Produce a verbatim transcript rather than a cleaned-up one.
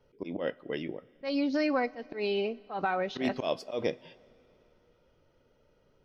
work where you work? They usually work the three twelve-hour shifts. Three twelves. Okay.